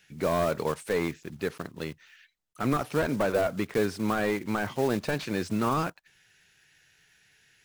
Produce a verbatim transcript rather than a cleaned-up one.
God or faith differently. I'm not threatened by that because my my whole intention is not